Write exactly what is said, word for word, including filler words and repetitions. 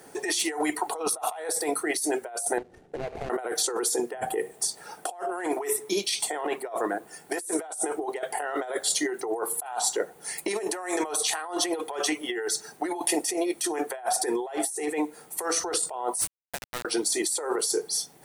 This year, we proposed the highest increase in investment in our paramedic service in decades. Partnering with each county government, this investment will get paramedics to your door faster. Even during the most challenging of budget years, we will continue to invest in life-saving first response emergency services.